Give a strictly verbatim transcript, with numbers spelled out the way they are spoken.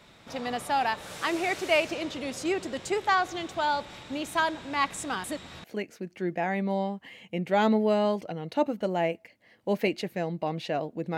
To Minnesota. I'm here today to introduce you to the two thousand twelve Nissan Maxima. Flicks with Drew Barrymore, In Drama World and On Top of the Lake, or feature film Bombshell with